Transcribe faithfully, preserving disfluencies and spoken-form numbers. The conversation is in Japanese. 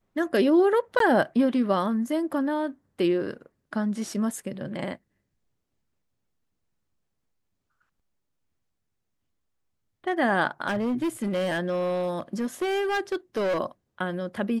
なんかヨーロッパよりは安全かなっていう感じしますけどね。ただ、あれですね、あの、女性はちょっと、あの、旅